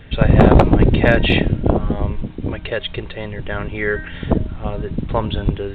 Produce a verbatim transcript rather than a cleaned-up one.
I have my catch, um, my catch container down here uh, that plumbs into